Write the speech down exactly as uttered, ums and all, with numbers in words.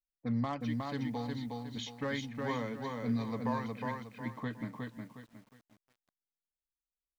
the magic symbols, the strange words, and the laboratory equipment.